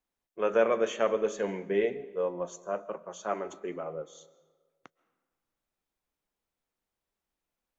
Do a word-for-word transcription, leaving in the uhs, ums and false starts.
La terra deixava de ser un bé de l'Estat per passar a mans privades.